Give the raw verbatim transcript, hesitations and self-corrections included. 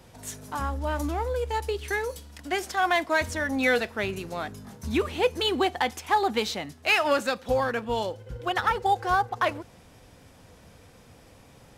Uh, well, normally that'd be true. This time I'm quite certain you're the crazy one. You hit me with a television. It was a portable. When I woke up, I...